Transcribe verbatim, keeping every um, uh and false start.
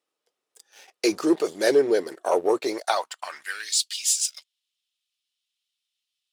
A group of men and women are working out on various pieces of